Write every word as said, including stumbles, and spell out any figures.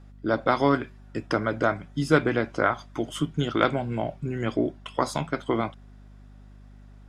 La parole est à Madame Isabelle Attard, pour soutenir l'amendement numéro trois cent quatre-vingt-trois.